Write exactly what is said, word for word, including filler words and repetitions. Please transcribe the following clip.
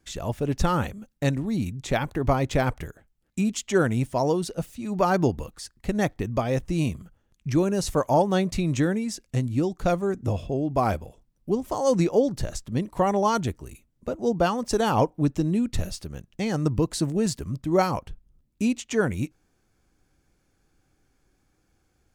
shelf at a time, and read chapter by chapter. Each journey follows a few Bible books connected by a theme. Join us for all nineteen journeys, and you'll cover the whole Bible. We'll follow the Old Testament chronologically, but we'll balance it out with the New Testament and the books of wisdom throughout. Each journey